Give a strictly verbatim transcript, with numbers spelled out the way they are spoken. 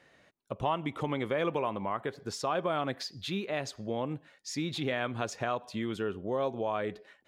Upon becoming available on the market, the Sibionics G S one C G M has helped users worldwide